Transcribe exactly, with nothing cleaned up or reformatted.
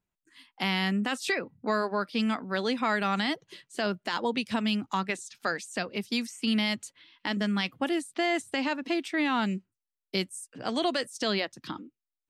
And that's true. We're working really hard on it. So that will be coming August first. So if you've seen it and been like, what is this? They have a Patreon. It's a little bit still yet to come.